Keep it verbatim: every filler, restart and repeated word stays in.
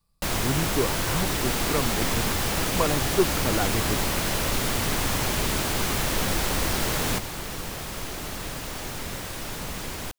उनीको हातको क्रम देखेर मलाई दुःख लागेको थियो।